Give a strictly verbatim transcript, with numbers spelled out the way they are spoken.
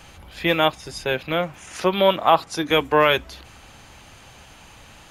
vierundachtzig safe, ne? fünfundachtziger Bright.